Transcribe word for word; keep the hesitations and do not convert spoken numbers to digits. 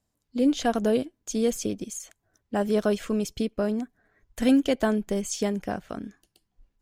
Linŝardoj tie sidis; la viroj fumis pipojn, trinketante sian kafon.